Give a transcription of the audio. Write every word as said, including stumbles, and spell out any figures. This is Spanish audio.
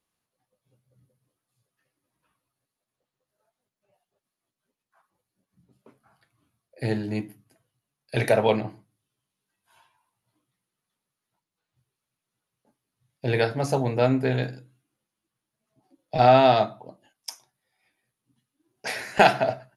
El, nit- el carbono. El gas más abundante. Ah,